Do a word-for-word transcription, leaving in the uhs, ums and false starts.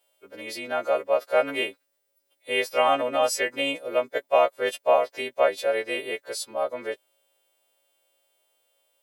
Albanese ਨਾਲ ਗੱਲਬਾਤ ਕਰਨਗੇ। ਇਸ ਦੌਰਾਨ ਉਹਨਾਂ ਸਿਡਨੀ ਓਲੰਪਿਕ ਪਾਰਕ ਵਿੱਚ ਭਾਰਤੀ ਭਾਈਚਾਰੇ ਦੇ ਇੱਕ ਸਮਾਗਮ ਵਿੱਚ